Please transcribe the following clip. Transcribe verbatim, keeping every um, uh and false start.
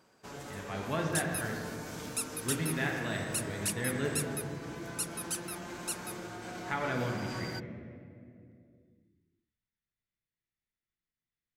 And if I was that person, living that life the way that they're living, how would I want to be treated?